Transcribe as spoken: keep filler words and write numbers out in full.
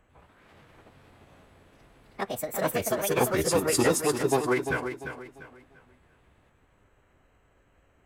Okay, so, so, okay, so, so, so, so, so, so let's look at both rates now.